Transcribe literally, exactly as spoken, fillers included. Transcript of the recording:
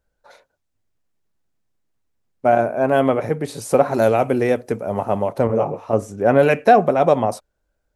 ما انا ما بحبش الصراحه الالعاب اللي هي بتبقى مع- معتمده على الحظ دي. انا لعبتها وبلعبها مع صحابي.